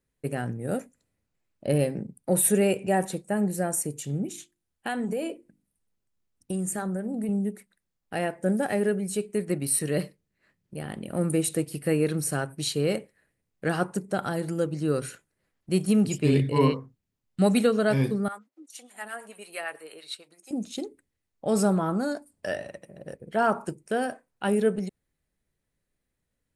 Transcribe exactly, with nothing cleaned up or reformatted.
gelmiyor. Ee, o süre gerçekten güzel seçilmiş. Hem de insanların günlük hayatlarında ayırabilecekleri de bir süre. Yani on beş dakika, yarım saat bir şeye rahatlıkla ayrılabiliyor. Dediğim gibi Üstelik e, o, mobil olarak evet, kullandığın için herhangi bir yerde erişebildiğin için o zamanı e, rahatlıkla ayırabiliyorsun.